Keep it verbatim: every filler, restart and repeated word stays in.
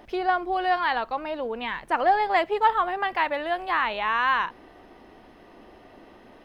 พี่เริ่มพูดเรื่องอะไรเราก็ไม่รู้เนี่ยจากเรื่องเล็กๆพี่ก็ทำให้มันกลายเป็นเรื่องใหญ่อะ